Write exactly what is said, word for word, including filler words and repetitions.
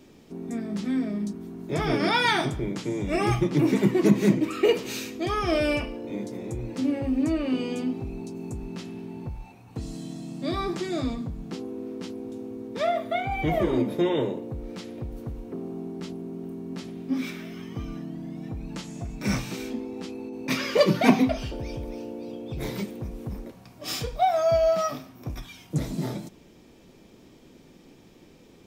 Mm-hmm. Mm-hmm. Mm-hmm.